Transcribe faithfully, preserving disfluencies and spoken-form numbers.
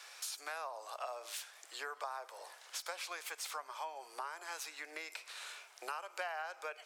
smell of your Bible, especially if it's from home. Mine has a unique, not a bad, but